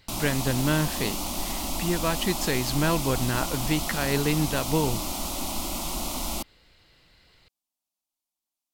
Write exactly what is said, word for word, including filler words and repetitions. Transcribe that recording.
Brendan Murphy, pievačica iz Melbourna Vika i Linda Bull.